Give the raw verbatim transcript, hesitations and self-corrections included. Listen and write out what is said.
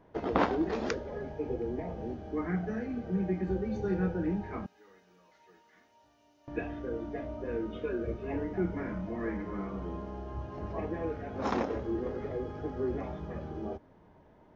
Well, have they? I mean, because at least they've had an income during the last three months. That's very, that's very true. You're a good man worrying about it. I know that that's what we want to go through last question.